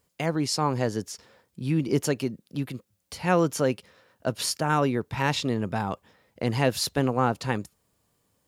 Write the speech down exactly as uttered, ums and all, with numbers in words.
every song has its you. It's like it, you can tell it's like a style you're passionate about and have spent a lot of time